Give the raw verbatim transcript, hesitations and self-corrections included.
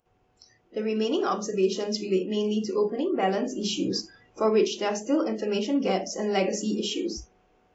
The remaining observations relate mainly to opening balance issues, for which there are still information gaps and legacy issues.